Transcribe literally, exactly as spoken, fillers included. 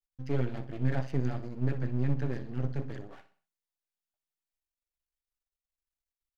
convirtió en la primera ciudad independiente del norte peruano.